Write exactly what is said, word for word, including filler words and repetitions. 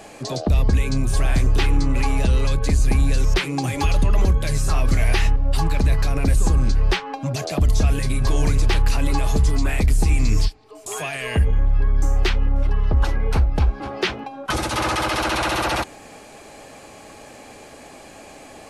Coca bling Franklin real ओजिस real king भाई मार थोड़ा मोटा हिसाब रहा हम कर दे काना ने सुन भट्टा पर चलेगी गोली जब तक खाली ना हो जो मैगजीन फायर